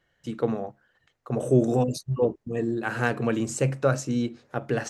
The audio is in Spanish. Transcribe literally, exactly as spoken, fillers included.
así como, como jugoso, como el, ajá, como el insecto así aplastado.